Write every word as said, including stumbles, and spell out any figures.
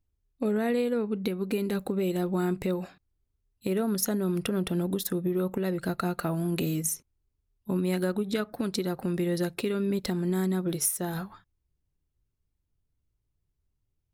Olwaleero obudde bugenda kubeera bwa mpewo era omusana omutonotono gusuubirwa okulabikako akawungeezi. Omuyaga gujja kukuntira ku mbiro za kilomita munaana buli ssaawa.